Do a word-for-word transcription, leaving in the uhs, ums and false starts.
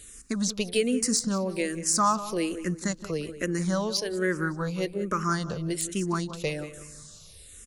It was beginning to snow again, softly and thickly, and the hills and river were hidden behind a misty white veil.